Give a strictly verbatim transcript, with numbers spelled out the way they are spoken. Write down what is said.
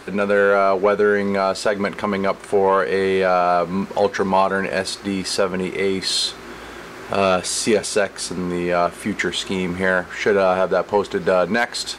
Another uh, weathering uh, segment coming up for a uh, ultra modern S D seventy Ace uh, C S X in the uh, future scheme here. Should uh, have that posted uh, next.